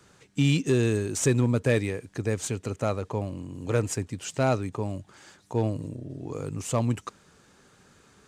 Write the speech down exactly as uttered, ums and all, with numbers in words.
E, uh, sendo uma matéria que deve ser tratada com um grande sentido de Estado e com, com a noção muito